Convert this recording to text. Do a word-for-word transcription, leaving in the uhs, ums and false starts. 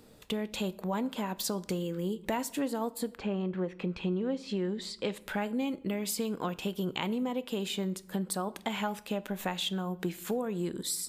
Take one capsule daily. Best results obtained with continuous use. If pregnant, nursing, or taking any medications, consult a healthcare professional before use.